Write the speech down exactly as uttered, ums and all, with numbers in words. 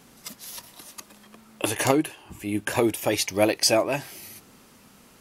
as a code for you code-faced relics out there.